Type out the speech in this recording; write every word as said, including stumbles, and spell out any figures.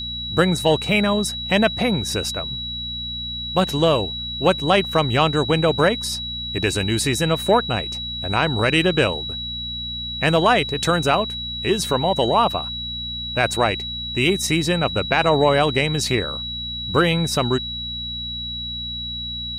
brings volcanoes and a ping system. But lo, what light from yonder window breaks? It is a new season of Fortnite, and I'm ready to build. And the light, it turns out, is from all the lava. That's right, the eighth season of the Battle Royale game is here. Bring some...